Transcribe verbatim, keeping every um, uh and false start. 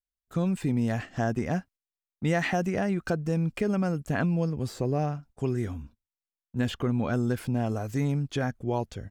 كن في مياه هادئة. مياه هادئة يقدم كلمة للتأمل والصلاة كل يوم. نشكر مؤلفنا العظيم جاك والتر